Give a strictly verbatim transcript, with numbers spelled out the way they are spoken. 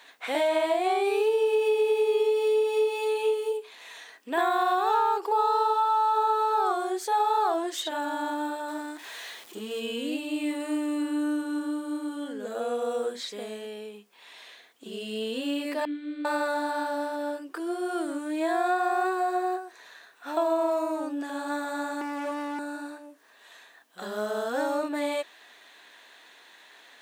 Hey, Nagwazasha Iuloshe Igaguya Hona Ame